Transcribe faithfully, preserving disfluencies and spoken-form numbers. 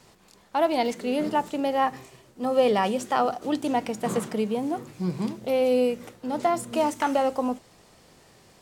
Ahora bien, al escribir la primera novela y esta última que estás escribiendo, uh-huh. eh, ¿notas que has cambiado como